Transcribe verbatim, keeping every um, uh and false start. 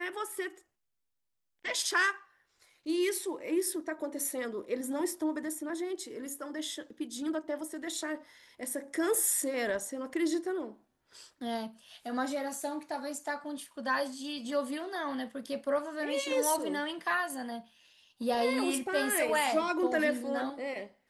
é você deixar. E isso isso está acontecendo. Eles não estão obedecendo a gente. Eles estão deixando, pedindo até você deixar essa canseira. Você não acredita, não. É, é uma geração que talvez está com dificuldade de, de ouvir o não, né? Porque provavelmente não ouve Isso. não em casa, né? E aí É, os ele pensa, pais ué, jogam tô o ouvindo telefone. não. É.